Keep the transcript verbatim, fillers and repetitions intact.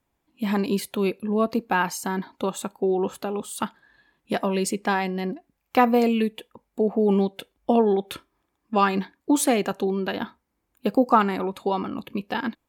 ja hän istui luotipäässään tuossa kuulustelussa ja oli sitä ennen kävellyt, puhunut, ollut vain useita tunteja, ja kukaan ei ollut huomannut mitään.